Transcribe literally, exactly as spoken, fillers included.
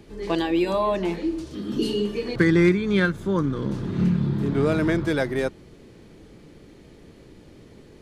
Con aviones. Pellegrini al fondo. Indudablemente la criatura.